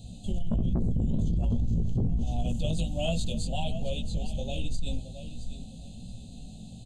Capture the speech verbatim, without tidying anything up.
Uh, it doesn't rust, it's lightweight, so it's the latest in